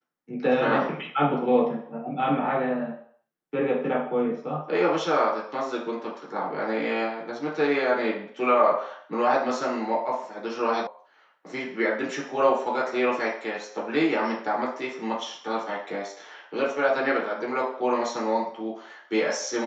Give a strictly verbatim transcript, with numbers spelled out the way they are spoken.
انت اه. هيفرق مش معاك بطولات، انت اهم اهم حاجه فرقه بتلعب كويس، صح؟ ايوه يا باشا، تتمزج وانت بتلعب يعني. لازمتها ايه يعني البطولة؟ من واحد مثلا موقف حداشر واحد مفيش بيقدمش كورة، وفجأة تلاقيه رافع الكاس. طب ليه يا عم؟ انت عملت ايه في الماتش عشان ترفع الكاس؟ غير فرقة تانية بتقدم لك كورة مثلا واحد اتنين، بيقسموا